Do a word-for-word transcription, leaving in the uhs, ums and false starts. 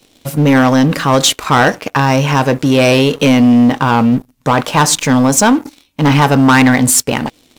Maryland, College Park. I have a B A in um, broadcast journalism, and I have a minor in Spanish.